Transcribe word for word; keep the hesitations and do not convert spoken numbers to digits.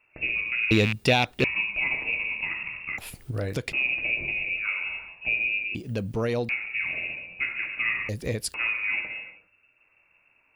adaptive, right? The, the Braille, it, it's